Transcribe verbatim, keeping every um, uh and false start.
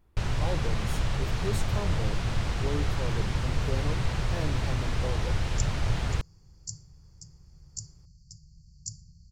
Albums with his combo were recorded on piano and Hammond organ.